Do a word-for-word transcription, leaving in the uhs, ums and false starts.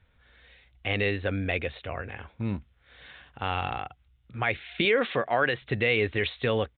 and is a megastar now. Hmm. Uh, my fear for artists today is there's still a